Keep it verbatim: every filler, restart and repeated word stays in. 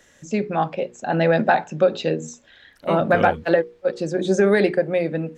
supermarkets and they went back to butchers, oh, uh, went back to local butchers, which was a really good move. And